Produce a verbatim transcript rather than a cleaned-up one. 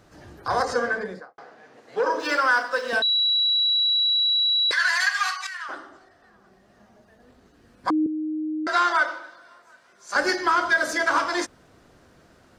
අවශ්‍ය වෙන නිසා බොරු කියනවා ඇත්ත කියන්නේ සජිත් මහත්තයා සියයට හතළිස්